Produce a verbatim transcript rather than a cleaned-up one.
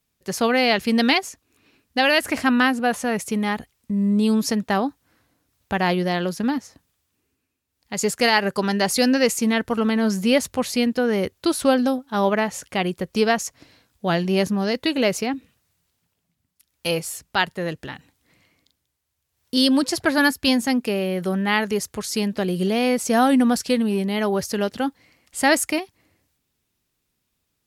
te sobre al fin de mes, la verdad es que jamás vas a destinar ni un centavo para ayudar a los demás. Así es que la recomendación de destinar por lo menos diez por ciento de tu sueldo a obras caritativas o al diezmo de tu iglesia es parte del plan. Y muchas personas piensan que donar diez por ciento a la iglesia, ay, nomás quieren mi dinero o esto y lo otro. ¿Sabes qué?